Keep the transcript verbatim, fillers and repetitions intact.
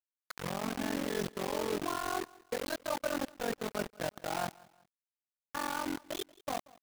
Nine years old. Mom, ilan taon ka lang nag-start ka magtata? Um, eight po.